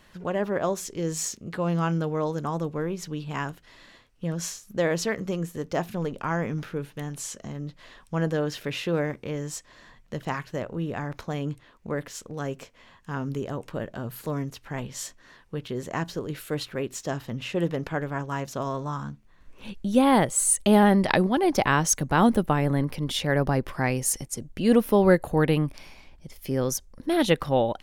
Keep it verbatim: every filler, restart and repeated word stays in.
whatever else is going on in the world and all the worries we have, you know, there are certain things that definitely are improvements. And one of those for sure is the fact that we are playing works like um, the output of Florence Price, which is absolutely first-rate stuff and should have been part of our lives all along. Yes, and I wanted to ask about the Violin Concerto by Price. It's a beautiful recording. It feels magical,